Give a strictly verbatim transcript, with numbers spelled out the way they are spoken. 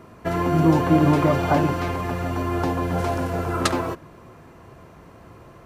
दो किल हो गया भाई।